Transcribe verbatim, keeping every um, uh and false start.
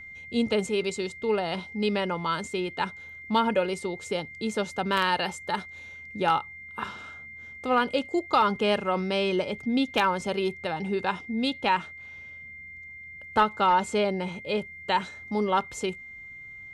intensiivisyys tulee nimenomaan siitä mahdollisuuksien isosta määrästä ja tavallaan ei kukaan kerro meille, että mikä on se riittävän hyvä, mikä takaa sen, että mun lapsi